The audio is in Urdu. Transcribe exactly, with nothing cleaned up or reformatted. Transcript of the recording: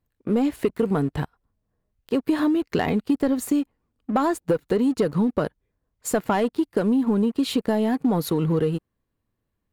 میں فکر مند تھا کیونکہ ہمیں کلائنٹ کی طرف سے بعض دفتری جگہوں پر صفائی کی کمی ہونے کی شکایات موصول ہو رہی۔